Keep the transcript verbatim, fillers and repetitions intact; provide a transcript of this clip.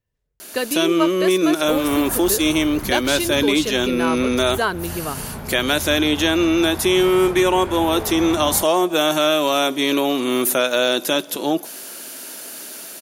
من أنفسهم كمثل جنة كمثل جنة بربوة أصابها وابل فآتت أكلها